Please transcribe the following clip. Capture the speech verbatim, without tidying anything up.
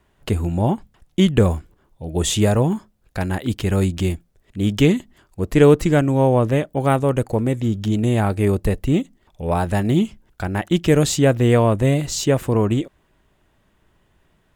Kĩhumo, indo, gũciarwo kana ikĩro ingĩ. Ningĩ, gũtirĩ ũtiganu o wothe ũgathondekwo mĩthingi-inĩ ya gĩũteti, wathani kana ikĩro cia thĩ yothe cia bũrũri